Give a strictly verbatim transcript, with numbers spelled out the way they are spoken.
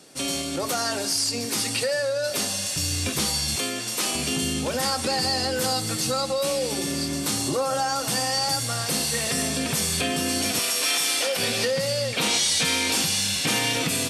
Nobody seems to care when I bad luck or troubles. Lord, I'll have my share every day.